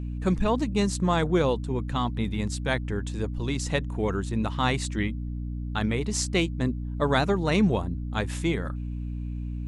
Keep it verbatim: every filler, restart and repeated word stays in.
Compelled against my will to accompany the inspector to the police headquarters in the High Street, I made a statement, a rather lame one, I fear.